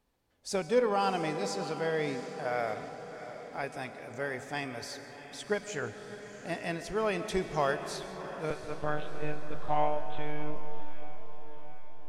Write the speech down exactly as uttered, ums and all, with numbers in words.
So Deuteronomy, this is a very, uh, I think, a very famous scripture, and, and it's really in two parts. The, the first is the call to